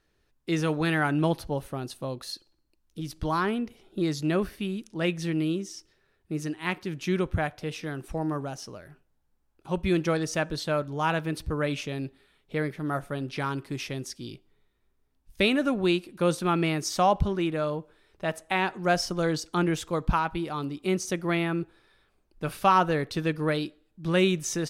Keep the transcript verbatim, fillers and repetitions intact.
is a winner on multiple fronts, folks. He's blind, he has no feet, legs, or knees, and he's an active judo practitioner and former wrestler. Hope you enjoy this episode. A lot of inspiration hearing from our friend John Kuczynski. Feint of the week goes to my man Saul Polito. That's at wrestlers underscore poppy on the Instagram. The father to the great Blade system.